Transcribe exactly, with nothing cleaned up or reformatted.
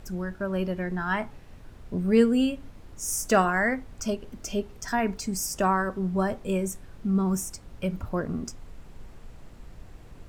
it's work-related or not, really star, take take time to star what is most important.